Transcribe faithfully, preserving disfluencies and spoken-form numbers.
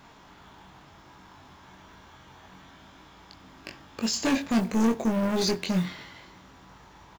поставь подборку музыки